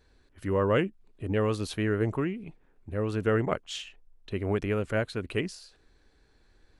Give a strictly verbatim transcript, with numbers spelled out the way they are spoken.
If you are right, it narrows the sphere of inquiry, narrows it very much. Taken with the other facts of the case,